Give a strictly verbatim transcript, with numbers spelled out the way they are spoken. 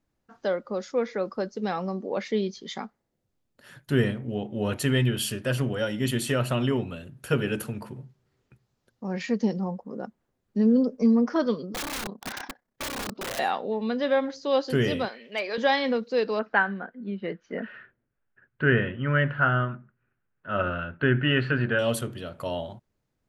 master 课、硕士的课基本上跟博士一起上。对，我我这边就是，但是我要一个学期要上六门，特别的痛苦。我是挺痛苦的。你们你们课怎么这么多呀？我们这边硕士基对本哪个专业都最多三门一学期。对，因为它呃对毕业设计的要求比较高。